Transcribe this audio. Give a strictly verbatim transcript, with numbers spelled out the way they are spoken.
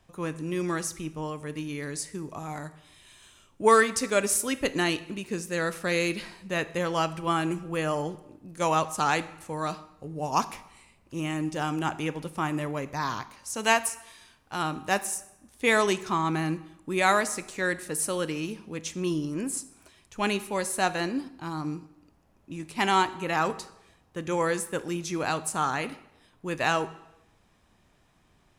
with numerous people over the years who are worried to go to sleep at night because they're afraid that their loved one will go outside for a, a walk and um, not be able to find their way back. So that's um, that's fairly common. We are a secured facility, which means twenty-four seven, um, you cannot get out the doors that lead you outside without